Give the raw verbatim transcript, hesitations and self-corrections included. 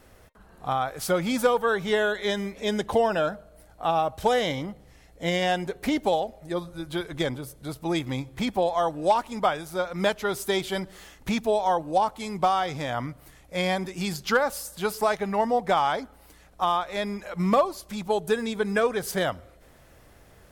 Uh, so he's over here in, in the corner uh, playing, and people, you'll, again, just, just believe me, people are walking by. This is a metro station. People are walking by him, and he's dressed just like a normal guy, uh, and most people didn't even notice him.